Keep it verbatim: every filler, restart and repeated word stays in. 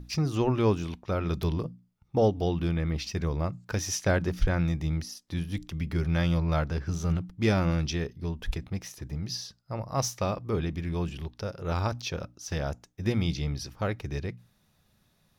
için zorlu yolculuklarla dolu, bol bol dönemeçleri olan, kasislerde frenlediğimiz, düzlük gibi görünen yollarda hızlanıp bir an önce yolu tüketmek istediğimiz ama asla böyle bir yolculukta rahatça seyahat edemeyeceğimizi fark ederek